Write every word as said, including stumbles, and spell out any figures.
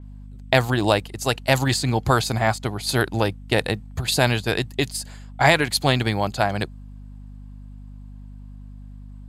every, like, it's like every single person has to assert, like, get a percentage. That it, it's, I had it explained to me one time, and it